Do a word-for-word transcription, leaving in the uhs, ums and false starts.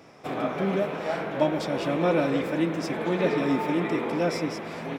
Vamos a llamar a diferentes escuelas y a diferentes clases